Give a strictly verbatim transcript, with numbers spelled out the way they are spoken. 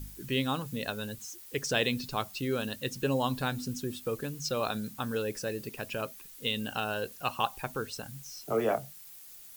being on with me, Evan. It's exciting to talk to you, and it's been a long time since we've spoken, so I'm I'm really excited to catch up in a, a hot pepper sense. Oh yeah,